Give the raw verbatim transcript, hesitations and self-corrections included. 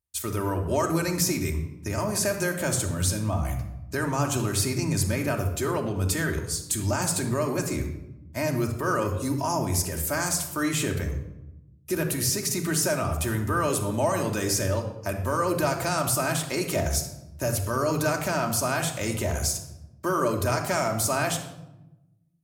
For their award-winning seating, they always have their customers in mind. Their modular seating is made out of durable materials to last and grow with you. And with Burrow, you always get fast, free shipping. Get up to sixty percent off during Burrow's Memorial Day sale at burrow.com slash ACAST. That's burrow.com slash ACAST. burrow.com slash